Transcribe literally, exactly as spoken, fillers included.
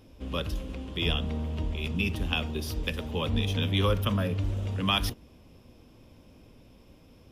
But beyond, we need to have this better coordination. Have you heard from my remarks?